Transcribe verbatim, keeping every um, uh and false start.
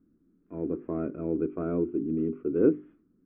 all the fi all the files that you need for this.